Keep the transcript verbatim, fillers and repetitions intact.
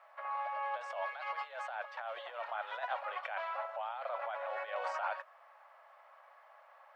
เป็นสองนักวิทยาศาสตร์ชาวเยอรมันและอเมริกันคว้ารางวัลโนเบลสาขา